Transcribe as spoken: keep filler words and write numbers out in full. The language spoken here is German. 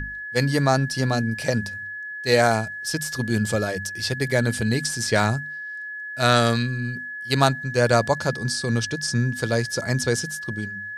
wenn jemand jemanden kennt, der Sitztribünen verleiht, ich hätte gerne für nächstes Jahr ähm, jemanden, der da Bock hat, uns zu unterstützen, vielleicht so ein, zwei Sitztribünen